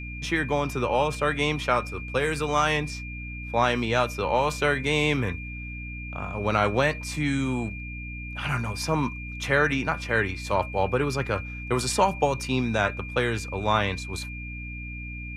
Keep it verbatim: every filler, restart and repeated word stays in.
This year going to the All-Star game. Shout out to the Players Alliance, flying me out to the All-Star game. And uh, when I went to, I don't know, some charity, not charity softball, but it was like a, there was a softball team that the Players Alliance was